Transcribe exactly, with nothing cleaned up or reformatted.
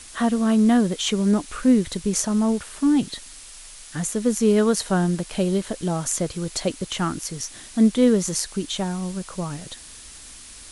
How do I know that she will not prove to be some old fright?" As the vizier was firm, the Caliph at last said he would take the chances and do as the screech owl required.